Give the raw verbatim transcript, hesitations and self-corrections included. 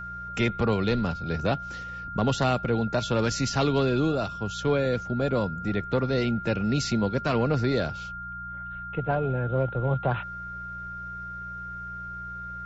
qué problemas les da. Vamos a preguntárselo a ver si salgo de duda. Josué Fumero, director de Internísimo. ¿Qué tal? Buenos días. ¿Qué tal, Roberto? ¿Cómo estás?